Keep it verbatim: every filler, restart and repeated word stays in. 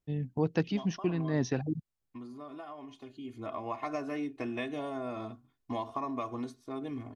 إيه، هو التكييف مش كل مؤخرا اه. الناس الحقيقة. بالظبط، لا هو مش تكييف، لا هو حاجة زي التلاجة. مؤخرا بقى كل الناس تستخدمها.